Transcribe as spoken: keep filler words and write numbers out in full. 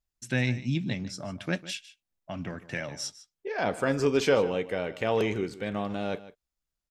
Wednesday evenings on Twitch on Dork Tales. Yeah, friends of the show like uh, Kelly, who's been on a